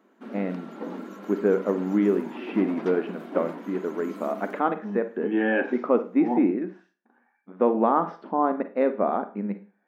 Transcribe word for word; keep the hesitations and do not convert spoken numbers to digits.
and with a, a really shitty version of Don't Fear the Reaper. I can't accept it yes. because this is the last time ever in the